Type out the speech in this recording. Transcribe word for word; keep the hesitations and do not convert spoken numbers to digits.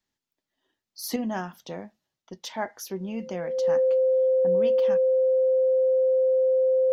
Soon after, the Turks renewed their attack and recaptured